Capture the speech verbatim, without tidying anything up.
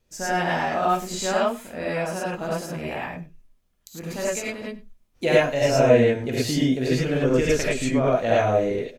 Så er der off the shelf, øh, og så er der custom A I. Vil du tage skæbne det? Ja, altså, øh, jeg vil sige, jeg vil sige, at de tre typer er,